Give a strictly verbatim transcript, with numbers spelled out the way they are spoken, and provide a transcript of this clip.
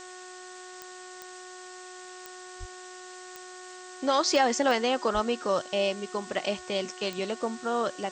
No, sí, a veces lo venden económico. Eh, mi compra, este, el que yo le compro la